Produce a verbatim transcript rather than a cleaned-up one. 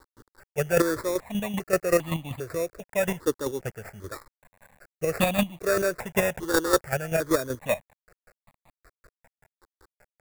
원자로에서 삼백 미터 떨어진 곳에서 폭발이 있었다고 밝혔습니다. 러시아는 우크라이나 측의 비난에 반응하지 않은 채